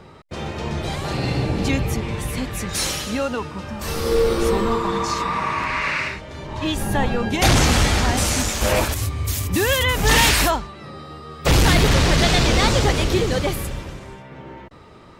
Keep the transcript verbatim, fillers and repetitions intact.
術理節理世のこと、その万象一切を原始に変えしルールブレイカー。針と刀で何ができるのです。